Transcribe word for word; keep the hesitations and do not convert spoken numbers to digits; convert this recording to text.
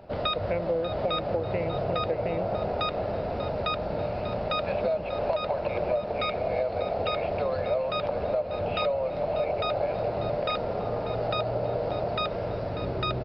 September twenty fourteen, twenty fifteen. Dispatch, one fourteen, we have a two-story house with nothing showing behind the fence.